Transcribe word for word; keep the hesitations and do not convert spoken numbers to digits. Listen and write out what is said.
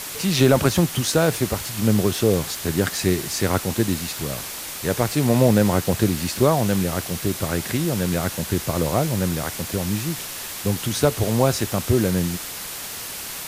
Si, j'ai l'impression que tout ça fait partie du même ressort, c'est-à-dire que c'est, c'est raconter des histoires. Et à partir du moment où on aime raconter les histoires, on aime les raconter par écrit, on aime les raconter par l'oral, on aime les raconter en musique. Donc tout ça, pour moi, c'est un peu la même